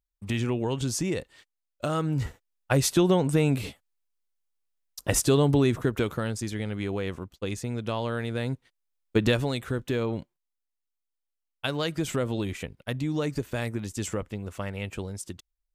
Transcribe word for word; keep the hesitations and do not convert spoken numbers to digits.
digital world should see it. Um, I still don't think, I still don't believe cryptocurrencies are going to be a way of replacing the dollar or anything, but definitely crypto. I like this revolution. I do like the fact that it's disrupting the financial institution.